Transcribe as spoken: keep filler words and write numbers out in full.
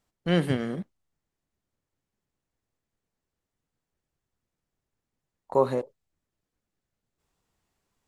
Uhum, correto.